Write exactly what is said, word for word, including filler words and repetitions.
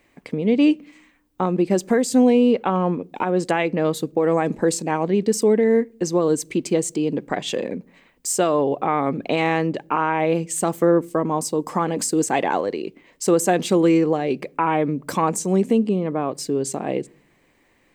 community. Um, because personally, um, I was diagnosed with borderline personality disorder as well as P T S D and depression. So, um, and I suffer from also chronic suicidality. So essentially, like, I'm constantly thinking about suicide.